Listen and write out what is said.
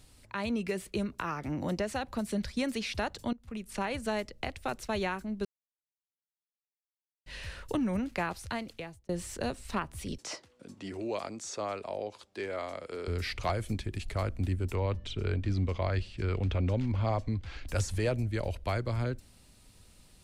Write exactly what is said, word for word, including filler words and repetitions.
einiges im Argen. Und deshalb konzentrieren sich Stadt und Polizei seit etwa zwei Jahren. Und nun gab es ein erstes äh, Fazit. Die hohe Anzahl auch der äh, Streifentätigkeiten, die wir dort äh, in diesem Bereich äh, unternommen haben, das werden wir auch beibehalten.